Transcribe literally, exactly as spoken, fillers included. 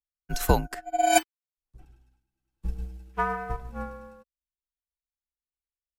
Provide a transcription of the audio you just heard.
Funk.